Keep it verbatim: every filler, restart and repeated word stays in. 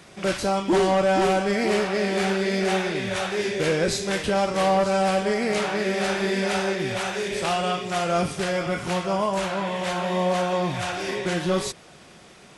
بتمر علي باسمك کرار علی سرم نرفته به خدا به جز